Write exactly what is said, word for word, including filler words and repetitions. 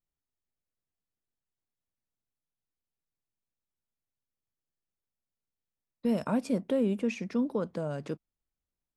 对，而且对于就是中国的就